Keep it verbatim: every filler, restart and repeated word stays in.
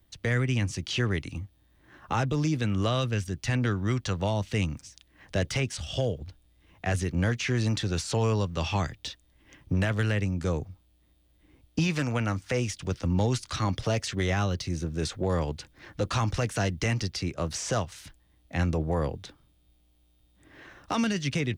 prosperity and security. I believe in love as the tender root of all things that takes hold as it nurtures into the soil of the heart, never letting go. Even when I'm faced with the most complex realities of this world, the complex identity of self and the world. I'm an educated